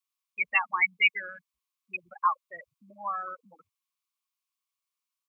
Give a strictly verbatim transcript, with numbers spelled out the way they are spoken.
get that line bigger, be able to outfit more, more